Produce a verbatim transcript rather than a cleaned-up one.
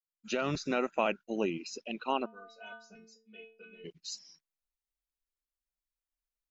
Jones notified police, and Conover's absence made the news.